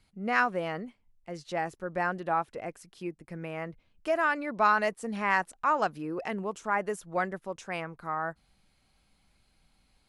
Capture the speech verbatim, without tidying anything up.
Now then, as Jasper bounded off to execute the command, get on your bonnets and hats, all of you, and we'll try this wonderful tram car.